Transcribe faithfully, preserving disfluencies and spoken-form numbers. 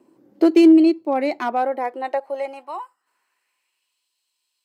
তো তিন মিনিট পরে আবারও ঢাকনাটা খুলে নিব।